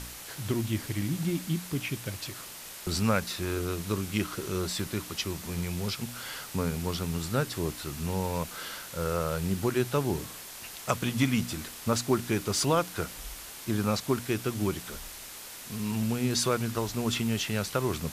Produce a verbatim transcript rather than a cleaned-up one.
других религий и почитать их? Знать других святых почему мы не можем. Мы можем знать, вот, но э, не более того. Определитель, насколько это сладко или насколько это горько, мы с вами должны очень-очень осторожно